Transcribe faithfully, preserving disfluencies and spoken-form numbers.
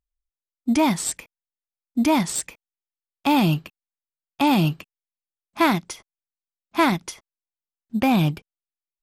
desk, desk, egg, egg, hat, hat, bed,